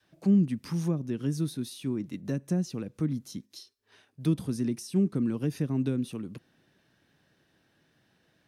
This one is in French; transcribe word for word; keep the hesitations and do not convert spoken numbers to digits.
compte du pouvoir des réseaux sociaux et des datas sur la politique. D'autres élections, comme le référendum sur le